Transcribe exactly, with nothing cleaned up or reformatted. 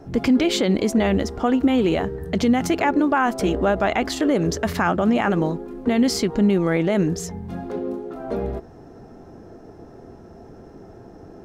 The condition is known as polymalia, a genetic abnormality whereby extra limbs are found on the animal, known as supernumerary limbs.